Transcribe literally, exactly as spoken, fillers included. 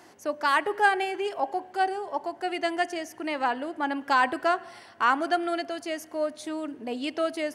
So కాటుక అనేది ఒక్కొక్కరు ఒక్కొక్క విధంగా చేసుకునేవాళ్ళు. మనం కాటుక ఆముదం నూనెతో చేసుకోవచ్చు, నెయ్యితో చేసుకోవచ్చు.